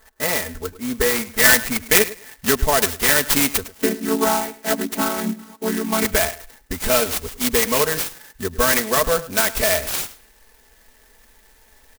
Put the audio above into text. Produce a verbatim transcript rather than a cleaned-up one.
And with eBay Guaranteed Fit, your part is guaranteed to fit your ride every time or your money back. Because with eBay Motors, you're burning rubber, not cash.